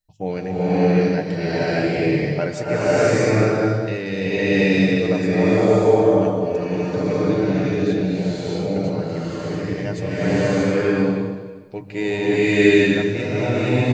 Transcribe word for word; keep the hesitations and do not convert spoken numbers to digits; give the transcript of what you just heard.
jóvenes aquí parece que están eh, viendo la forma o encontrando los caminos de la educación, personas que vienen a su alrededor, porque también